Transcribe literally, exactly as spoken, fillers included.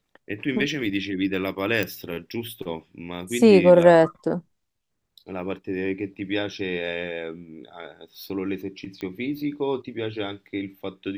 E tu invece mi dicevi della palestra, giusto? Ma Sì, quindi la, corretto. la parte che ti piace è mm, eh, solo l'esercizio fisico o ti piace anche il fatto